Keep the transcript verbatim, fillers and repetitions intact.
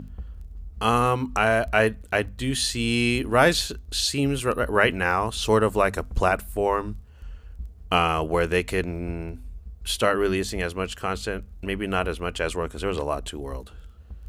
Um, I, I I do see Rise seems r- right now sort of like a platform uh, where they can start releasing as much content, maybe not as much as World, because there was a lot to World.